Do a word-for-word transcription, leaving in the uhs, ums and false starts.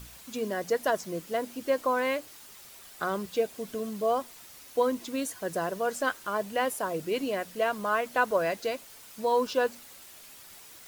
जिनाचे चांचणेंतल्यान कितें कळ्ळें? आमचें कुटूंब पंचवीस हजार वर्सां आदल्या सायबेरियांतल्या माल्टा बॉयाचें वंशज.